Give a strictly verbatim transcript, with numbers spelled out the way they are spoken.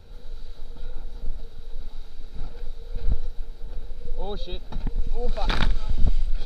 Oh shit. Oh fuck.